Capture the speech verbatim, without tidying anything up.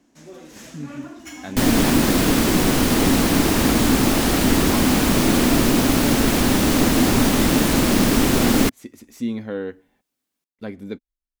Mm-hmm. And seeing her, like the